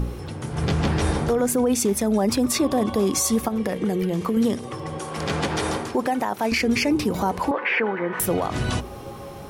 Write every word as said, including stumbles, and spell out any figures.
俄罗斯威胁将完全切断对西方的能源供应。乌干达发生山体滑坡，十五人死亡。